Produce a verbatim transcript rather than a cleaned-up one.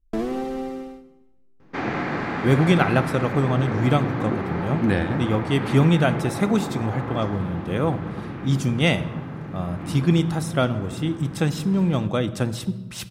외국인 안락사를 허용하는 유일한 국가거든요. 네. 근데 여기에 비영리 단체 세 곳이 지금 활동하고 있는데요. 이 중에 어, 디그니타스라는 곳이 이천십육 년과 이천십팔